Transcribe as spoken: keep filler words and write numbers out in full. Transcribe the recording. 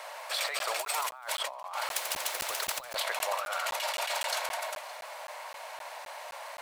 Let's take the wooden box off and put the plastic one on.